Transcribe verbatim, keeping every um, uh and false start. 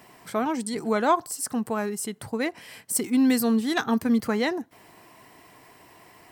Florian, je lui dis, ou alors, tu sais ce qu'on pourrait essayer de trouver, c'est une maison de ville un peu mitoyenne.